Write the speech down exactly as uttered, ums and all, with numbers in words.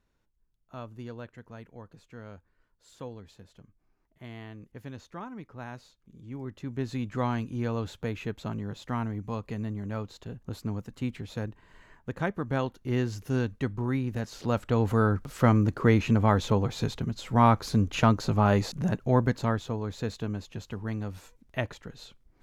of the Electric Light Orchestra solar system. And if in astronomy class you were too busy drawing E L O spaceships on your astronomy book and in your notes to listen to what the teacher said, the Kuiper Belt is the debris that's left over from the creation of our solar system. It's rocks and chunks of ice that orbits our solar system as just a ring of extras.